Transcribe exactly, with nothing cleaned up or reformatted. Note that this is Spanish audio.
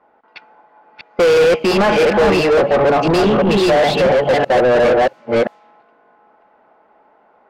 Tema es movido por unos mil millones de espectadores.